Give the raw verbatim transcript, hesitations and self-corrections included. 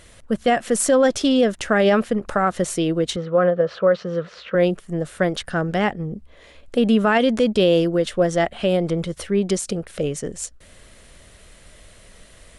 With that facility of triumphant prophecy, which is one of the sources of strength in the French combatant, they divided the day which was at hand into three distinct phases.